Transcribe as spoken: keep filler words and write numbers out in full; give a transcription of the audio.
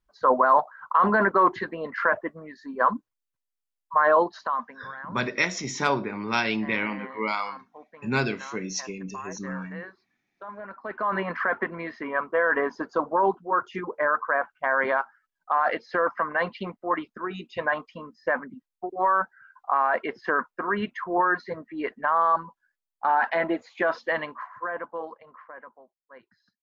so well. I'm going to go to the Intrepid Museum, my old stomping ground. But as he saw them lying there on the ground, another phrase came to his mind. So I'm going to click on the Intrepid Museum. There it is. It's a World War Two aircraft carrier. Uh, it served from nineteen forty-three to nineteen seventy-four. Uh, it served three tours in Vietnam. Uh, and it's just an incredible, incredible place.